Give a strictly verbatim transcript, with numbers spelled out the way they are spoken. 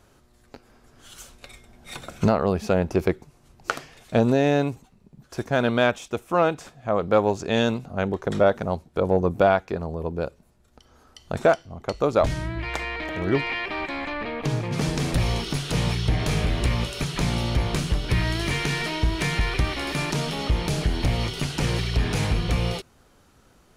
Not really scientific. And then to kind of match the front, how it bevels in, I will come back and I'll bevel the back in a little bit. Like that. I'll cut those out. There we go.